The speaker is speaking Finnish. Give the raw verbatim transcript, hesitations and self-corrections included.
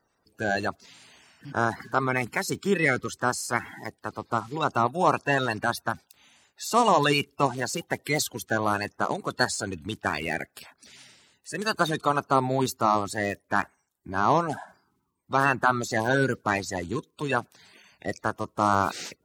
Ja äh, tämmönen käsikirjoitus tässä, että tota, luetaan vuorotellen tästä salaliitto ja sitten keskustellaan, että onko tässä nyt mitään järkeä. Se mitä tässä nyt kannattaa muistaa on se, että nämä on vähän tämmöisiä höyrypäisiä juttuja, että tota,